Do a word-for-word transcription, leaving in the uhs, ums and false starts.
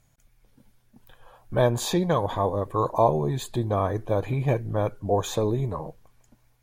Mancino, however, always denied that he had met Borsellino.